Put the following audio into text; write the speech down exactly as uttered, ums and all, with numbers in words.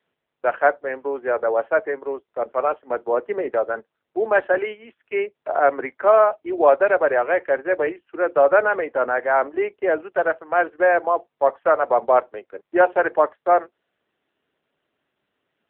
در ختم امروز یا در وسط امروز کنفرانس مطبوعاتی میدادن. او مسئله است که امریکا این وعده را برای آقای کرزی به این صورت داده نمیتونه اگر حمله که از اون طرف مرز به ما پاکستان بمبارد میکنیم یا سر پاکستان